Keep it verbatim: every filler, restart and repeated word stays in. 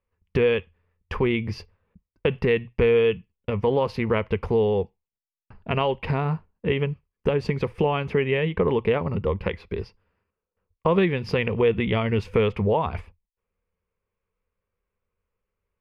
dirt, twigs, a dead bird, a velociraptor claw, an old car even. Those things are flying through the air. You've got to look out when a dog takes a piss. I've even seen it where the owner's first wife